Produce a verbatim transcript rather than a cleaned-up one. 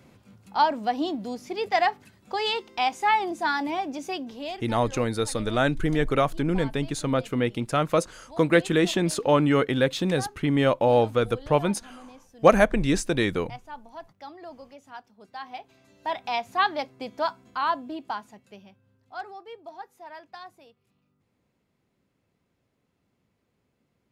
और वहीं दूसरी तरफ कोई एक ऐसा इंसान है जिसे घेर He now joins us on the line. Premier, good afternoon and thank you so much for making time for us. Congratulations on your election as Premier of uh, the province. What happened yesterday though? ऐसा बहुत कम लोगों के साथ होता है, पर ऐसा व्यक्तित्व आप भी पा सकते हैं और वो भी बहुत सरलता से।